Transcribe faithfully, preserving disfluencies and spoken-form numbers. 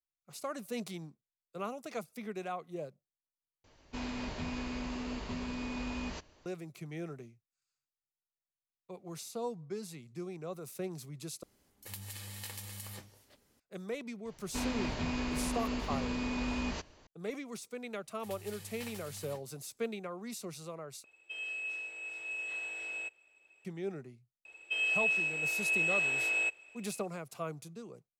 I've started thinking, and I don't think I've figured it out yet, live in community, but we're so busy doing other things we just, and maybe we're pursuing the stockpile. And maybe we're spending our time on entertaining ourselves and spending our resources on our community, helping and assisting others. We just don't have time to do it.